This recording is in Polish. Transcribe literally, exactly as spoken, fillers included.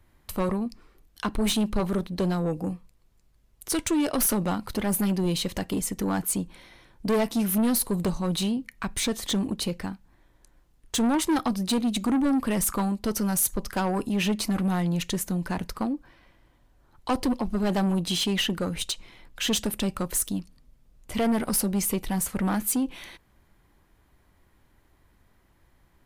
tworu, a później powrót do nałogu. Co czuje osoba, która znajduje się w takiej sytuacji? Do jakich wniosków dochodzi, a przed czym ucieka? Czy można oddzielić grubą kreską to, co nas spotkało i żyć normalnie z czystą kartką? O tym opowiada mój dzisiejszy gość, Krzysztof Czajkowski, trener osobistej transformacji,